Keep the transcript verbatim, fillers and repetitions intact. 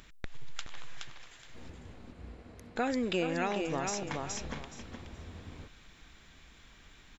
Казнь генерала Власова.